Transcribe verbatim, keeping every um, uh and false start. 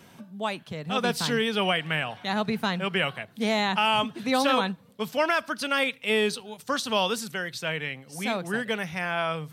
white kid. He'll oh, that's true. He's a white male. Yeah, he'll be fine. He'll be okay. Yeah, um, the only so, one. The format for tonight is, first of all, this is very exciting. We, so exciting. We're going to have